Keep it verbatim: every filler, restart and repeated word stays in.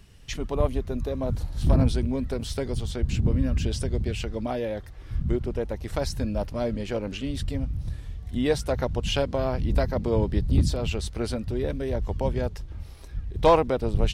Mieliśmy ponownie ten temat z panem Zygmuntem, z tego co sobie przypominam, trzydziestego pierwszego maja, jak był tutaj taki festyn nad Małym Jeziorem Żnińskim i jest taka potrzeba i taka była obietnica, że sprezentujemy jako powiat torbę, to jest właśnie